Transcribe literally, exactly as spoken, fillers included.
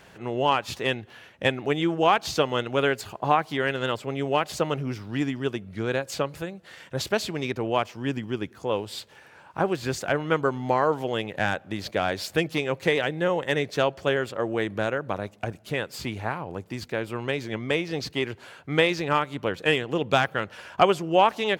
and watched. And and when you watch someone, whether it's hockey or anything else, when you watch someone who's really, really good at something, and especially when you get to watch really, really close, I was just, I remember marveling at these guys, thinking, okay, I know N H L players are way better, but I, I can't see how. Like, these guys are amazing, amazing skaters, amazing hockey players. Anyway, a little background. I was walking